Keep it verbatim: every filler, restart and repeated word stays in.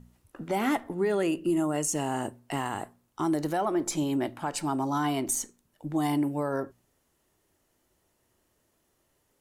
that really, you know, as a, uh, on the development team at Pachamama Alliance, when we're